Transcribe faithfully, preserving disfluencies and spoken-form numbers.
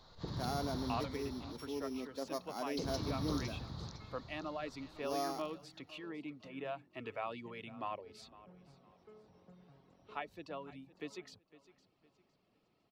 تعالى من ذكر Automated الأصول infrastructure المتفق simplifies عليها في key الجملة. operations, from analyzing failure modes to curating data and evaluating models. High fidelity physics